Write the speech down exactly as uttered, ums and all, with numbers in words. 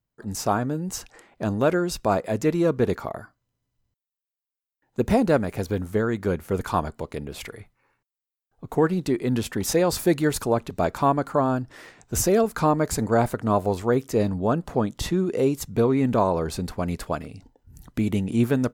Martin Simons, and letters by Aditya Bidikar. The pandemic has been very good for the comic book industry. According to industry sales figures collected by Comicron, the sale of comics and graphic novels raked in one point two eight billion dollars in twenty twenty, beating even the